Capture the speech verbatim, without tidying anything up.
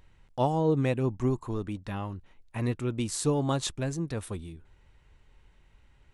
All Meadowbrook will be down, and it will be so much pleasanter for you.